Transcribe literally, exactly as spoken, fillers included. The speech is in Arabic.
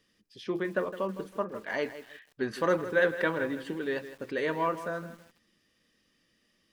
تشوف انت بقى بتقعد تتفرج عادي، بتتفرج بتراقب الكاميرا دي بتشوف اللي بيحصل، فتلاقيها مثلا